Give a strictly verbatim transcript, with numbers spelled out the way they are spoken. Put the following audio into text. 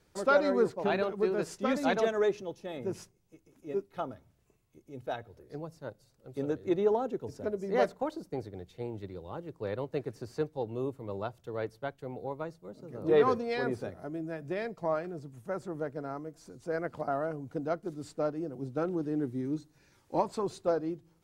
Study was I don't do the study. I don't generational change this, in the, coming in faculties. In what sense? I'm in sorry. the ideological it's sense. Be yeah, of course things are going to change ideologically. I don't think it's a simple move from a left to right spectrum or vice versa. Okay. David, you know the answer. What do you think? I mean, that Dan Klein is a professor of economics at Santa Clara who conducted the study, and it was done with interviews, also studied